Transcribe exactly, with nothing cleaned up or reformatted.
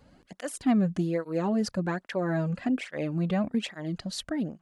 At this time of the year, we always go back to our own country and we don't return until spring.